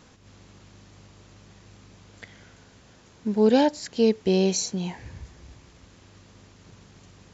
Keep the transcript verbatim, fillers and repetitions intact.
бурятские песни